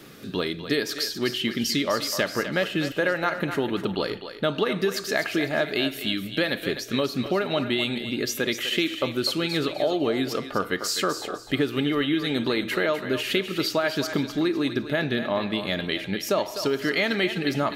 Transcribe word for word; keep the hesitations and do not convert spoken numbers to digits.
blade discs, which you can see are separate meshes that are not controlled with the blade. Now, blade discs actually have a few benefits, the most important one being the aesthetic shape of the swing is always a perfect circle, because when you are using a blade trail, the shape of the slash is completely dependent on the animation itself. So if your animation is not